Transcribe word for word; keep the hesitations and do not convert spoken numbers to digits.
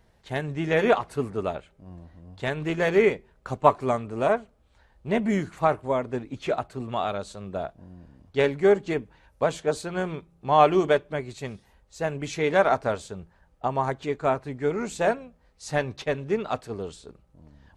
Kendileri atıldılar. Hı hı. Kendileri kapaklandılar. Ne büyük fark vardır iki atılma arasında. Hı. Gel gör ki başkasını mağlup etmek için sen bir şeyler atarsın. Ama hakikati görürsen sen kendin atılırsın.